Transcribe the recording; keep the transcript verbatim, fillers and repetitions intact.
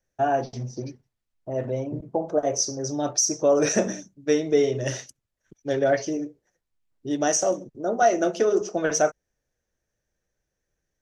Ah, enfim, é bem complexo, mesmo uma psicóloga bem bem, né? Melhor que e mais sal... não vai, não que eu conversar